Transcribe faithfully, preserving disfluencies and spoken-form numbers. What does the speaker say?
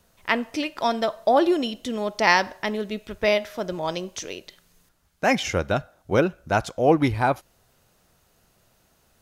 and click on the All You Need to Know tab and you'll be prepared for the morning trade. Thanks, Shraddha. Well, that's all we have